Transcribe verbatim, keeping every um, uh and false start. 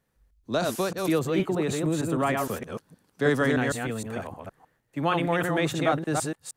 Left foot feels equally as smooth as the right foot. Very, very nice feeling in the ankle. If you want any more information about this